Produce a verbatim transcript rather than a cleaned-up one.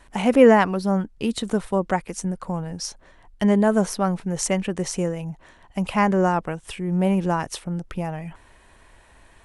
A heavy lamp was on each of the four brackets in the corners, and another swung from the centre of the ceiling and candelabra threw many lights from the piano.